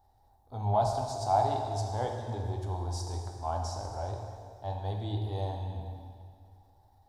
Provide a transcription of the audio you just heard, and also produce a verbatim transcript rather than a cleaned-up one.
In Western society, it's a very individualistic mindset, right? And maybe in